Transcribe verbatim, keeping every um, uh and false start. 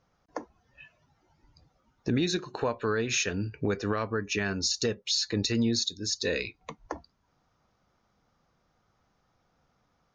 The musical cooperation with Robert Jan Stips continues to this day.